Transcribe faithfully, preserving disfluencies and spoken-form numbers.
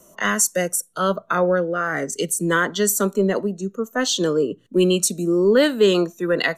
aspects of our lives. It's not just something that we do professionally. We need to be living through an